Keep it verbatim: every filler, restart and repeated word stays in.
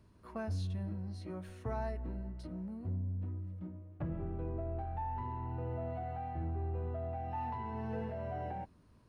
questions, you're frightened to move.